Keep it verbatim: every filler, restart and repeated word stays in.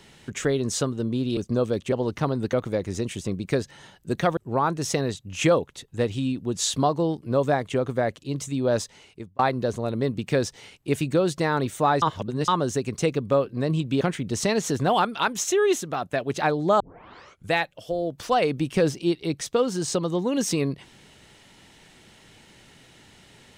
portrayed in some of the media with Novak able to come into the Djokovic is interesting because the cover Ron DeSantis joked that he would smuggle Novak Djokovic into the U S if Biden doesn't let him in, because if he goes down, he flies in the Bahamas, they can take a boat and then he'd be a country. DeSantis says, no, I'm I'm serious about that, which I love that whole play because it exposes some of the lunacy. And